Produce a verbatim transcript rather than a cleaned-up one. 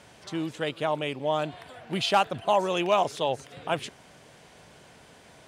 two, Trey Kell made one. We shot the ball really well, so I'm sure.